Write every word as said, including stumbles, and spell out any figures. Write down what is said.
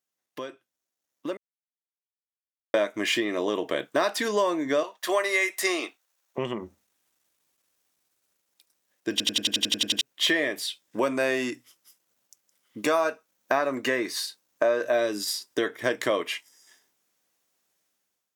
But let me back machine a little bit. Not too long ago, twenty eighteen. Mm-hmm. The chance when they got Adam Gase as, as their head coach.